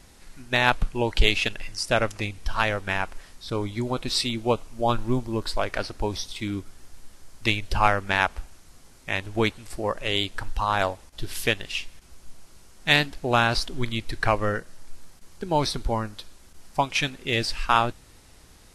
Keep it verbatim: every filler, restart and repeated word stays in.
map location instead of the entire map. So you want to see what one room looks like as opposed to the entire map and waiting for a compile to finish. And last, we need to cover the most important function is how